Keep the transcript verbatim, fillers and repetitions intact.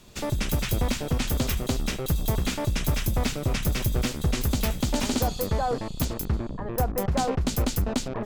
Drum beat goes, and the drum beat goes, and the